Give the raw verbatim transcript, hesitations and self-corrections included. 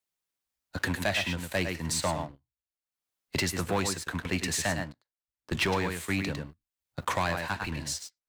a confession of faith in song. It is the voice of complete assent, the joy of freedom, a cry of happiness,